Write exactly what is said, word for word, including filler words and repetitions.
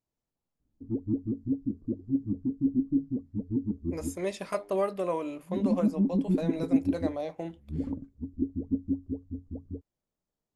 بس ماشي، حتى برضه لو الفندق هيظبطه فاهم، لازم تراجع معاهم.